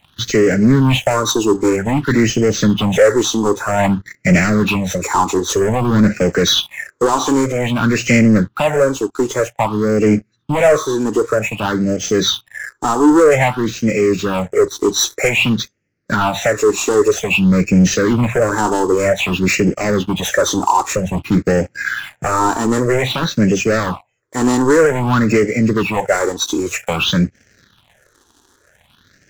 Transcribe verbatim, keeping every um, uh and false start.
to immune responses would be reproducible symptoms every single time an allergen is encountered, so we really want to focus. We also need to use an understanding of prevalence or pretest probability. What else is in the differential diagnosis? Uh, we really have reached an age of it's, it's patient-centered uh, shared decision-making, so even if we don't have all the answers, we should always be discussing options with people. Uh, and then reassessment as well. And then really we want to give individual guidance to each person.